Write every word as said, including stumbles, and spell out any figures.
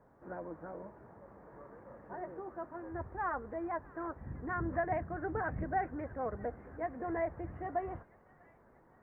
Brawo, cało. Ale słucha pan naprawdę, jak to nam daleko, zobaczy, weźmie torbę, jak do Nety trzeba jeszcze